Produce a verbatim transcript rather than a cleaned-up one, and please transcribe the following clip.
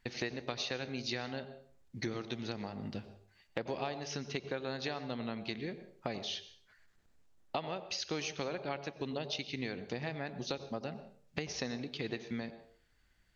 hedeflerini başaramayacağını gördüm zamanında. Ya bu aynısının tekrarlanacağı anlamına mı geliyor? Hayır. Ama psikolojik olarak artık bundan çekiniyorum ve hemen uzatmadan beş senelik hedefime